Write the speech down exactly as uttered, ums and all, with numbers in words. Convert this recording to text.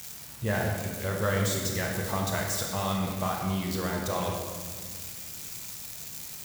Yeah, very interesting to get the context on that news around Donald.